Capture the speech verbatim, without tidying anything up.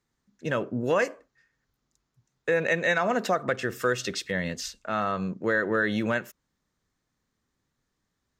you know, what, and, and, and I want to talk about your first experience um, where, where you went